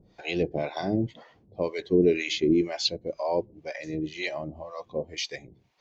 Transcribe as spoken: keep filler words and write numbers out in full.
تغییر فرهنگ تا به طور ریشه‌ای مصرف آب و انرژی آنها را کاهش دهیم.